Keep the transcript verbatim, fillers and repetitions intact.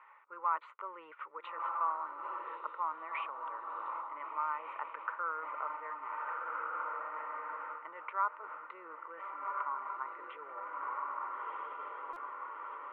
We watch the leaf which has fallen upon their shoulder, and it lies at the curve of their neck. And a drop of dew glistens upon it like a jewel.